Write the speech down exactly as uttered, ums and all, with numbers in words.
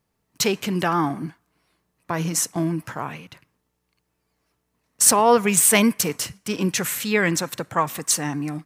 taken down by his own pride. Saul resented the interference of the prophet Samuel.